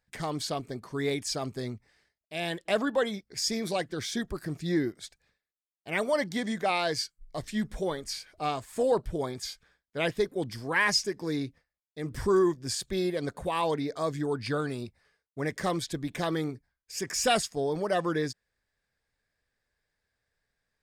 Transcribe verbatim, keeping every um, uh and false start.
become something, create something, and everybody seems like they're super confused. And I want to give you guys a few points, uh, four points that I think will drastically improve the speed and the quality of your journey when it comes to becoming successful in whatever it is.